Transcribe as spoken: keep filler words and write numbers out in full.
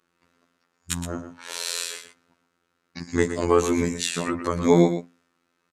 Mais on va zoomer sur le panneau.